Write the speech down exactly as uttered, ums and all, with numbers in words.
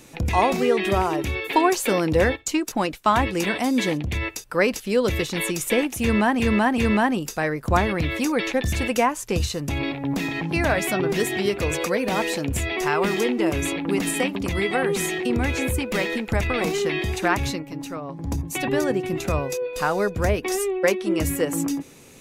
All-wheel drive, four-cylinder, two point five liter engine. Great fuel efficiency saves you money, money, money by requiring fewer trips to the gas station. Here are some of this vehicle's great options: power windows with safety reverse, emergency braking preparation, traction control, stability control, power brakes, braking assist,